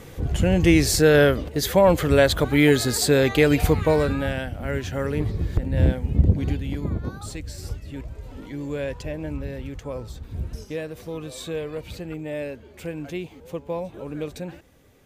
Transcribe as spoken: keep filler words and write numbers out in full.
Trinity's uh, is formed for the last couple of years. It's uh, Gaelic football and uh, Irish hurling, and uh, we do the U six, U, U ten and the U twelves. Yeah, the float is uh, representing uh, Trinity football out of Milton.